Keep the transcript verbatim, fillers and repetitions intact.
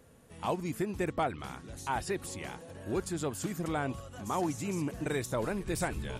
Audi Center Palma, Asepsia, Watches of Switzerland, Maui Gym, Restaurante Sanger.